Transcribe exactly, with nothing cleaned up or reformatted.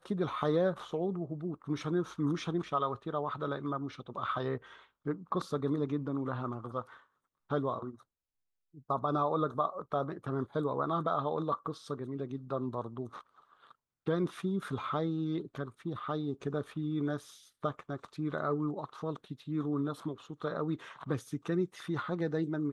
اكيد الحياه في صعود وهبوط، مش هنمشي مش هنمشي على وتيره واحده، لا اما مش هتبقى حياه. قصه جميله جدا ولها مغزى. حلوه قوي. طب انا هقول لك بقى، طب تمام حلوه، وانا بقى هقول لك قصه جميله جدا برضو. كان في في الحي كان في حي كده، في ناس ساكنه كتير قوي واطفال كتير والناس مبسوطه قوي. بس كانت في حاجه دايما